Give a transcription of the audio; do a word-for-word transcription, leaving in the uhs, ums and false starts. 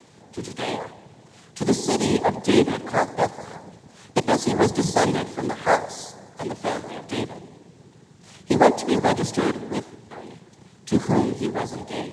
The city of David crumbled, because he was decided from the house and family of David. He went to be registered to whom he was engaged.